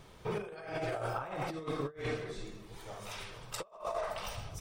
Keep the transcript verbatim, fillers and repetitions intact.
Good, how you doing? I am doing great.